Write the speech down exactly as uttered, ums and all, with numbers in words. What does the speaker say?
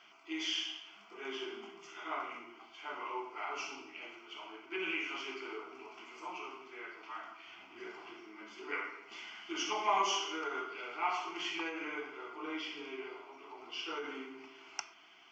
is bij deze vergadering gaan we ook de huiszoening even met z'n allen in de binnenring gaan zitten, omdat de Frans ook niet werkt, maar die werkt op dit moment weer wel. Dus nogmaals, uh, raadscommissieleden, uh, collegeleden, onder ondersteuning.